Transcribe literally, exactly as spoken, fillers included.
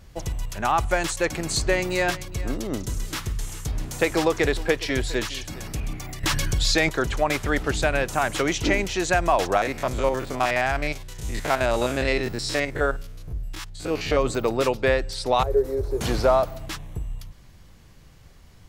An offense that can sting you. Mm. Take a look at his pitch usage. Sinker twenty-three percent of the time. So he's changed his M O, right? He comes over to Miami. He's kind of eliminated the sinker. Still shows it a little bit. Slider usage is up.